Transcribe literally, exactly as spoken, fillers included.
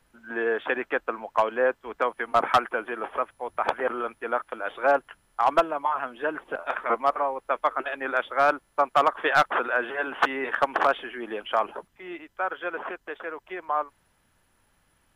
لشركات المقاولات وتو في مرحله تسجيل الصفقه وتحضير الانطلاق في الاشغال. عملنا معهم جلسه اخر مره واتفقنا ان الاشغال تنطلق في اقصى الاجال في خمسة عشر جويلية ان شاء الله، في اطار جلسات تشاركيه مع